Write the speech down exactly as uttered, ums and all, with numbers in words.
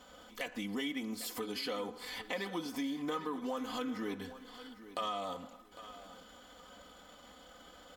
at the ratings for the show, and it was the number one hundred uh,